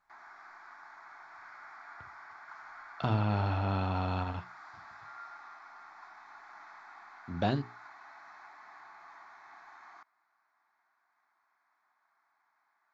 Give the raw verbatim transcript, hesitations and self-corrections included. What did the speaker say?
Aa, ben